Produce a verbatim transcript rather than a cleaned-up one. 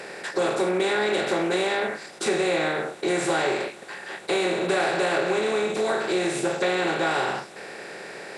But from marrying it from there to there is like, and the, the winnowing fork is the fan of God.